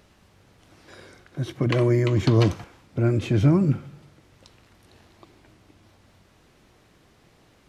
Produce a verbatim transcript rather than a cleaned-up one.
Let's put our usual branches on.